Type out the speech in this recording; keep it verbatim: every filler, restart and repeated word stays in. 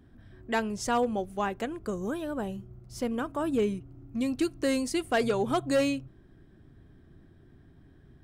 Đằng sau một vài cánh cửa nha các bạn, xem nó có gì. Nhưng trước tiên ship phải dụ Huggy.